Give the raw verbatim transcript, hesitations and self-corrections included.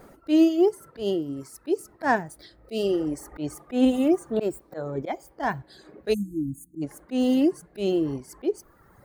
Pis, pis, pispas. Pis, pis, pis. Listo, ya está. Pis, pis, pis, pis, pis.